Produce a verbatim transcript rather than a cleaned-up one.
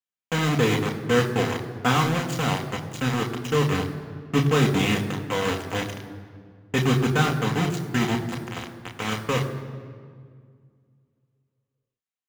Sharon Davis, therefore, found himself at the center of the children who played the anthem for his nation. It was without the least credence or approach.